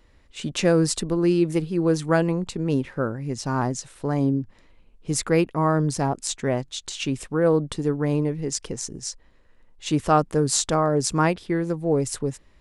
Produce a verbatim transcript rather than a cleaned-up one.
She chose to believe that he was running to meet her, his eyes aflame, his great arms outstretched. She thrilled to the rain of his kisses. She thought those stars might hear the voice with